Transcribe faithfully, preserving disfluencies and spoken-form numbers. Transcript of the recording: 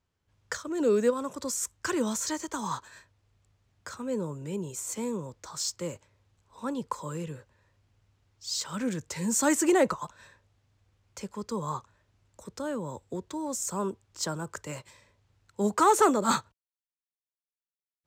亀の腕輪のことすっかり忘れてたわ。亀の目に線を足して歯に変える。シャルル天才すぎないか？ってことは答えはお父さんじゃなくてお母さんだな。